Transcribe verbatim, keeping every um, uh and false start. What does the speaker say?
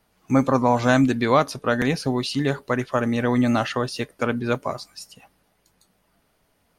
Мы продолжаем добиваться прогресса в усилиях по реформированию нашего сектора безопасности.